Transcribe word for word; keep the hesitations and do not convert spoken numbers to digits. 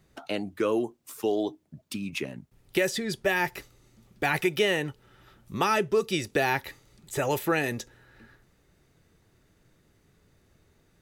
and go full degen. Guess who's back? Back again. MyBookie's back. Tell a friend.